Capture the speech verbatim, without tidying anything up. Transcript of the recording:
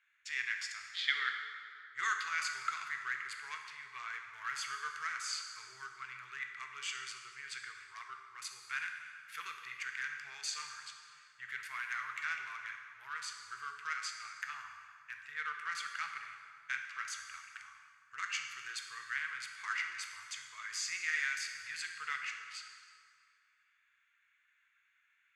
See you next time. Sure. Your Classical Coffee Break is brought to you by Morris River Press, award-winning elite publishers of the music of Robert Russell Bennett, Philip Dietrich, and Paul Summers. You can find our catalog at morris river press dot com and Theodore Presser Company at presser dot com. Production for this program is partially sponsored by C A S Music Productions.